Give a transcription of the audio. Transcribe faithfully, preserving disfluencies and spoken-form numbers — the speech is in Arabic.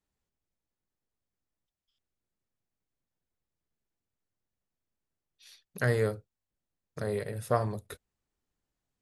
ايوه، ايوه، ايوه، فاهمك.